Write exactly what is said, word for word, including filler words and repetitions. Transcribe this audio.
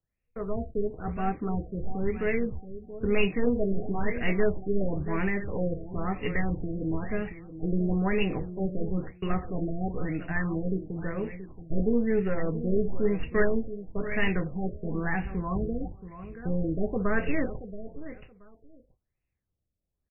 Arrested about my preferred bird. To make sure that it's smart, I just wear a bonnet or a scarf, it doesn't really matter. And in the morning, of course, I just fluff them out and I'm ready to go. I do use a bird skin spray, what kind of helps it last longer. And that's about it.